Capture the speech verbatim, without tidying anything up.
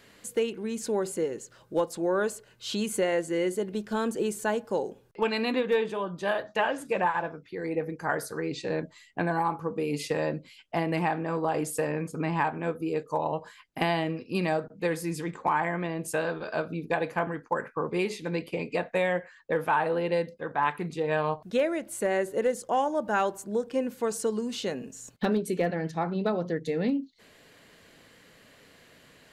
State resources. What's worse, she says, is it becomes a cycle. When an individual ju- does get out of a period of incarceration and they're on probation and they have no license and they have no vehicle, and, you know, there's these requirements of, of you've got to come report to probation and they can't get there, they're violated, they're back in jail. Garrett says it is all about looking for solutions. Coming together and talking about what they're doing